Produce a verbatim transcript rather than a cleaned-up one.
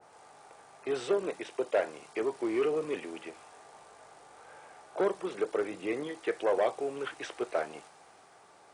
Из зоны испытаний эвакуированы люди. Корпус для проведения тепловакуумных испытаний.